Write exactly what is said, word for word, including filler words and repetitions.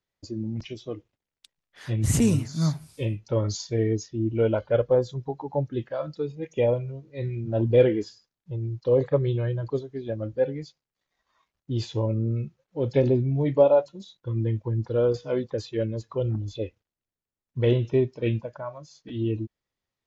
haciendo mucho sol. Sí, no. Entonces, entonces, sí, lo de la carpa es un poco complicado, entonces se queda en, en albergues. En todo el camino hay una cosa que se llama albergues y son hoteles muy baratos donde encuentras habitaciones con, no sé, veinte, treinta camas y el